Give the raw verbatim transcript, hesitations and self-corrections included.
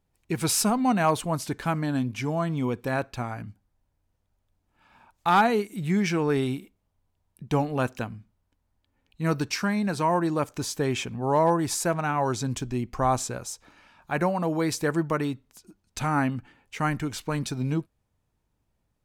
if someone else wants to come in and join you at that time, I usually don't let them. You know, the train has already left the station. We're already seven hours into the process. I don't want to waste everybody's time trying to explain to the new